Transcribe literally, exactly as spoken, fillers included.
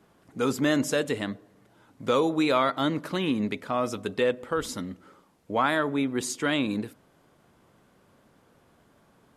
Those men said to him, "Though we are unclean because of the dead person, why are we restrained